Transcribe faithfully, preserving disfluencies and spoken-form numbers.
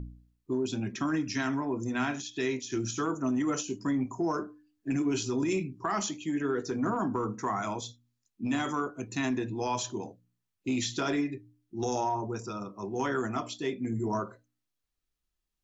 who was an Attorney General of the United States, who served on the U S Supreme Court, and who was the lead prosecutor at the Nuremberg trials, never attended law school. He studied law with a, a lawyer in upstate New York,